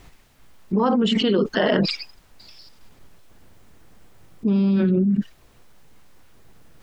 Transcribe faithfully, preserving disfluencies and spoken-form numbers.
बहुत मुश्किल होता है। हम्म।